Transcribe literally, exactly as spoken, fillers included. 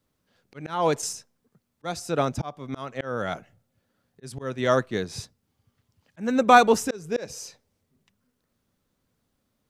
But now it's rested on top of Mount Ararat, is where the ark is. And then the Bible says this.